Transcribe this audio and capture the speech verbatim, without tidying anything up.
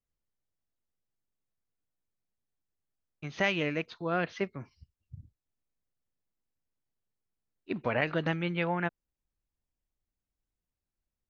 Insider, el exjugador, sí, pues. Y por algo también llegó a una...